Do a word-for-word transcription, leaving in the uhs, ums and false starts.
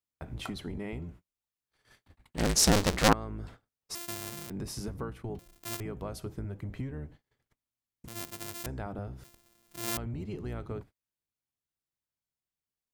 and choose rename. And set the drum. And this is a virtual audio bus within the computer. Send out of. Now immediately I'll go